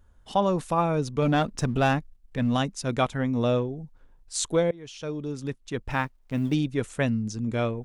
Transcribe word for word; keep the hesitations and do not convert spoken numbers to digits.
Hollow fires burn out to black, and lights are guttering low. Square your shoulders, lift your pack, and leave your friends and go.